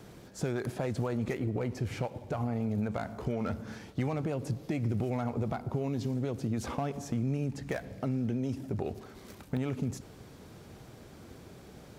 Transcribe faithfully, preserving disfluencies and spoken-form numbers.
so that it fades away and you get your weight of shot dying in the back corner. You want to be able to dig the ball out of the back corners, you want to be able to use height, so you need to get underneath the ball. When you're looking to